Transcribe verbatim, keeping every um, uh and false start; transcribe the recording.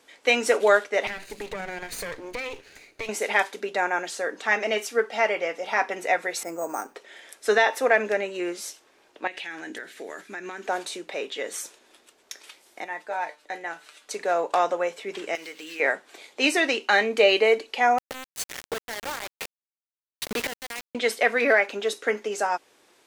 things at work that have to be done on a certain date, things that have to be done on a certain time, and it's repetitive. It happens every single month. So that's what I'm going to use my calendar for, my month on two pages. And I've got enough to go all the way through the end of the year. These are the undated calendars, which I like, because I can just, every year I can just print these off